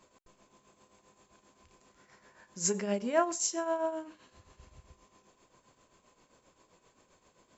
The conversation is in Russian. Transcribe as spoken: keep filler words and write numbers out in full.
загорелся